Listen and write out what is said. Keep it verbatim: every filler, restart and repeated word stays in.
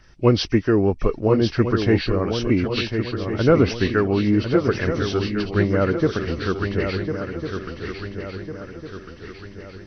One speaker will put one interpretation on a speech. Another speaker will use different emphasis to bring out a different interpretation.